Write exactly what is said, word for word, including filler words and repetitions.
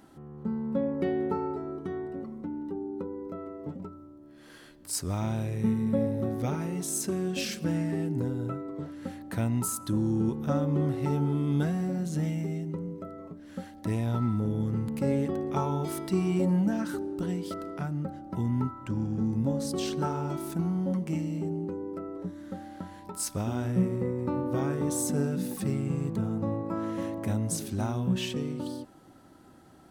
Zwei weiße Schwäne kannst du am Himmel sehen. Der Mond geht auf, die Nacht bricht an und du musst schlafen gehen. Zwei weiße Federn, ganz flauschig